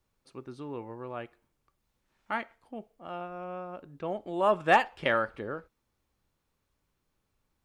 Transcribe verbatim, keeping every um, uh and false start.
with Azula, where we're like, all right, cool. Uh, don't love that character.